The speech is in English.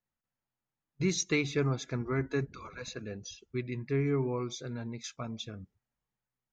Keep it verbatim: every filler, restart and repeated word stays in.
This station was converted to a residence, with interior walls and an expansion.